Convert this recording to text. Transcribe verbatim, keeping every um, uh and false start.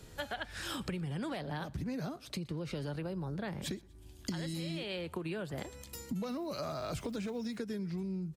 Primera novel·la? La primera. Hosti, tu, això és arribar i moldre, eh? Sí. Ha de ser curiós, eh? Bueno, escolta, això vol dir que tens un